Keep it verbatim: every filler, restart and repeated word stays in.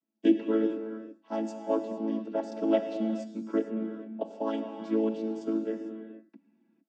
Whitworth has arguably the best collections in Britain of fine Georgian silver.